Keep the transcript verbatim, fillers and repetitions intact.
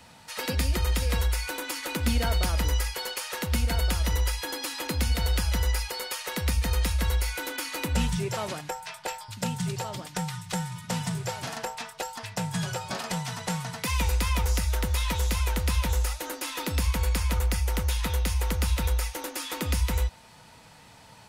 Pawan, D J Pawan.